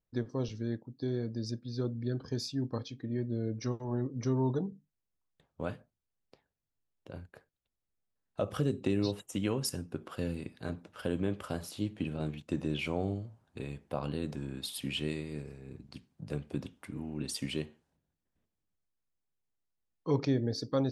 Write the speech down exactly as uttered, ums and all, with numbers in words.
Des fois, je vais écouter des épisodes bien précis ou particuliers de Joe, Joe Rogan. Ouais, tac. Après, des ténors C E O, c'est à peu près, à peu près le même principe. Il va inviter des gens et parler de sujets, euh, d- d'un peu de tous les sujets. Ok, mais c'est pas